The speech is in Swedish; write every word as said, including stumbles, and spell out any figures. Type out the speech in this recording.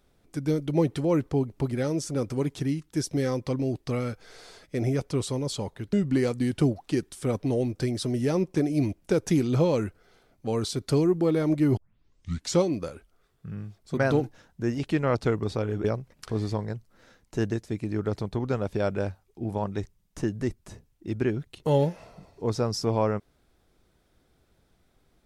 De, de har inte varit på, på gränsen, det har inte varit kritiskt med antal motorenheter och sådana saker. Nu blev det ju tokigt för att någonting som egentligen inte tillhör vare sig turbo eller M G U gick sönder. Mm. Så Men de... det gick ju några turbosar i början på säsongen tidigt, vilket gjorde att de tog den där fjärde ovanligt tidigt i bruk. Ja. Och sen så har de